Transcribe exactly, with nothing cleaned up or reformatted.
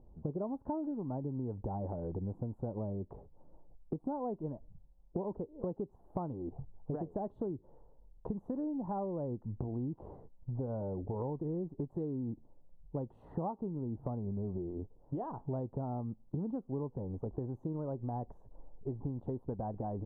like, it almost kind of reminded me of Die Hard in the sense that, like, it's not like in, well, okay, like, it's funny. Like, right. It's actually, considering how, like, bleak the world is, it's a, like, shockingly funny movie. Yeah. Like, um, even just little things. Like, there's a scene where, like, Max is being chased by bad guys,